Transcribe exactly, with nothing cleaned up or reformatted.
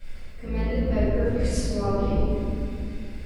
Commanded by perfect suavity.